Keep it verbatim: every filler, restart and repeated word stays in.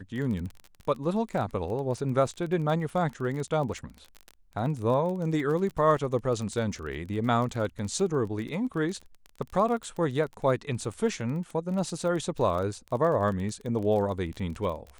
union, but little capital was invested in manufacturing establishments. And though in the early part of the present century the amount had considerably increased, the products were yet quite insufficient for the necessary supplies of our armies in the War of eighteen twelve.